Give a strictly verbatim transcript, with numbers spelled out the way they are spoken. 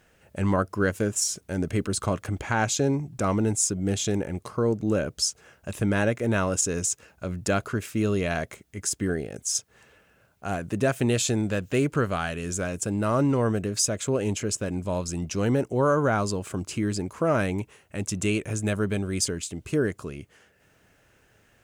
and Mark Griffiths, and the paper's called Compassion, Dominance, Submission, and Curled Lips, a thematic analysis of ducrophiliac experience. Uh, the definition that they provide is that it's a non-normative sexual interest that involves enjoyment or arousal from tears and crying, and to date has never been researched empirically.